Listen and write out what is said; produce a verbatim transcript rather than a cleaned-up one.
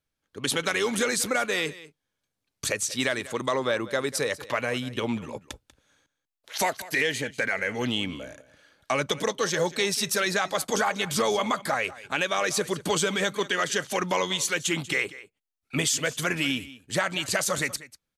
To bychom tady umřeli smrady. Předstírali fotbalové rukavice, jak padají domdlop. Fakt je, že teda nevoníme. Ale to proto, že hokejisti celý zápas pořádně dřou a makaj a neválej se furt po zemi jako ty vaše fotbalový slečinky. My jsme tvrdí, žádný třasořic.